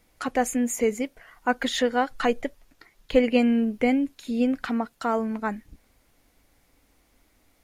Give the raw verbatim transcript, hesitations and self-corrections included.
катасын сезип, АКШга кайтып келгенден кийин камакка алынган.